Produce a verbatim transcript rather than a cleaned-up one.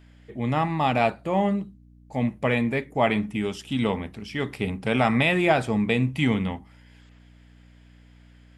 Una maratón comprende cuarenta y dos kilómetros, ¿sí o qué? Entonces la media son veintiuno.